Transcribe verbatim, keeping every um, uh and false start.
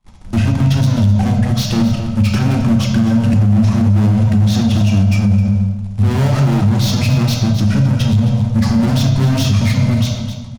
hypnotism is a complex state which cannot be explained in a neutral way in the senses of two. There are, however, certain aspects of hypnotism which will make it very sufficient